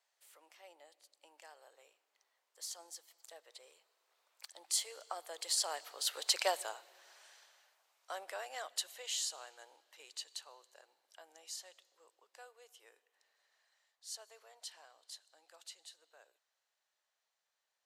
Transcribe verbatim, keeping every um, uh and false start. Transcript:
from Cana in Galilee, the sons of Zebedee, and two other disciples were together. "I'm going out to fish, Simon," Peter told them, and they said, we'll, we'll go with you. So they went out and got into the boat.